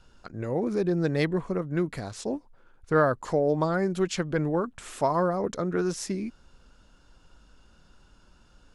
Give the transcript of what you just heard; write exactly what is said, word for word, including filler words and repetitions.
Know that in the neighborhood of Newcastle there are coal mines which have been worked far out under the sea?